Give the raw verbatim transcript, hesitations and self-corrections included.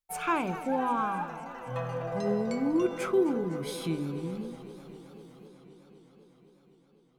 菜花无处寻。